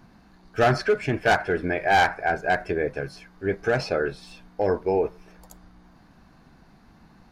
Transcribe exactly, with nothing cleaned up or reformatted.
Transcription factors may act as activators, repressors, or both.